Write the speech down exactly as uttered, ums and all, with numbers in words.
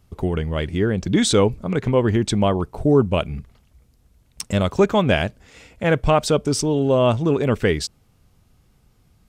recording right here. And to do so, I'm going to come over here to my record button. And I'll click on that, and it pops up this little, uh, little interface.